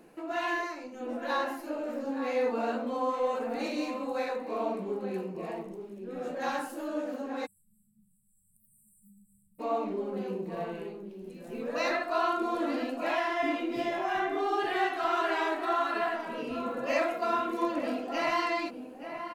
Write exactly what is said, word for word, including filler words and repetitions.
Vem nos braços do meu amor, vivo eu como ninguém. Nos braços do meu como ninguém. Vivo eu como ninguém, meu amor, agora, agora. Vivo eu como ninguém.